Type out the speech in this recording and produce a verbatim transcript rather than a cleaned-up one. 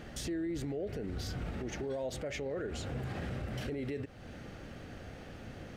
series Moultons, which were all special orders. And he did